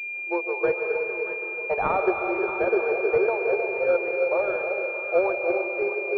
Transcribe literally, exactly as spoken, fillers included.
for the regular kids. And obviously the veterans, they don't necessarily learn on instinct.